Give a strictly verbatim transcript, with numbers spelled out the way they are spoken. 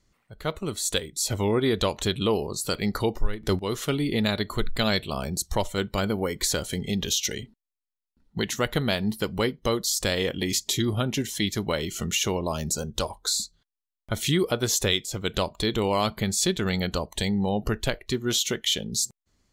A couple of states have already adopted laws that incorporate the woefully inadequate guidelines proffered by the wake-surfing industry, which recommend that wake boats stay at least two hundred feet away from shorelines and docks. A few other states have adopted or are considering adopting more protective restrictions